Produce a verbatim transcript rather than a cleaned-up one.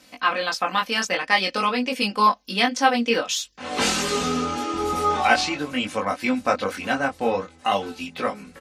Abren las farmacias de la calle Toro veinticinco y Ancha veintidós. Ha sido una información patrocinada por Auditron.